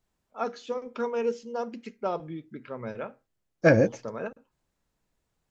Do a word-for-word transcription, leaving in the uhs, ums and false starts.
Aksiyon kamerasından bir tık daha büyük bir kamera. Evet. Muhtemelen.